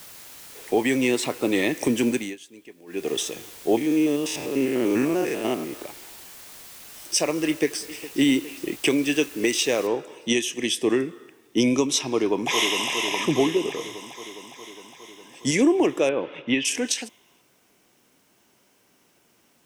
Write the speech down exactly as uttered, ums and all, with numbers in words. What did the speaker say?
오병이어 사건에 군중들이 예수님께 몰려들었어요. 오병이어 사건을 얼마나 대단합니까? 사람들이 백, 이 경제적 메시아로 예수 그리스도를 임금 삼으려고 막 몰려들어요. 이유는 뭘까요? 예수를 찾